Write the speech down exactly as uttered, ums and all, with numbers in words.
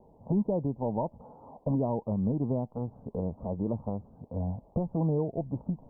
Vind jij dit wel wat om jouw uh, medewerkers, uh, vrijwilligers, uh, personeel op de fiets